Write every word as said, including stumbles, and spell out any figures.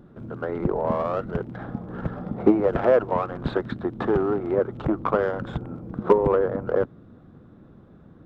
To me was that he had had one in sixty-two. He had a Q clearance and full in